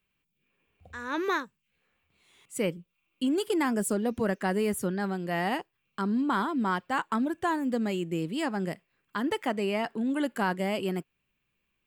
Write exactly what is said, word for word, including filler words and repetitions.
ஆமா. சரி, இன்னைக்கு நாங்க சொல்ல போற கதைய சொன்னவங்க அம்மா மாதா அமிர்தானந்தமயி தேவி அவங்க. அந்த கதைய உங்களுக்காக எனக்கு